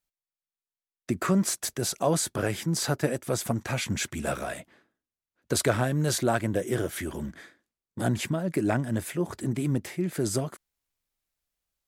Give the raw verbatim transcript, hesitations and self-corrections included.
Die Kunst des Ausbrechens hatte etwas von Taschenspielerei. Das Geheimnis lag in der Irreführung. Manchmal gelang eine Flucht, indem mit Hilfe sorgfältig